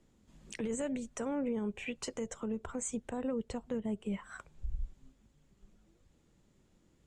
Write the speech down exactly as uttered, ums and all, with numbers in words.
Les habitants lui imputent d'être le principal auteur de la guerre.